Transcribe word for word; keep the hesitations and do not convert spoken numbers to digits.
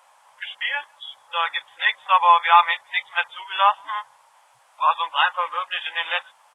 gespielt. Da gibt's nichts, aber wir haben hinten nichts mehr zugelassen, was uns einfach wirklich in den letzten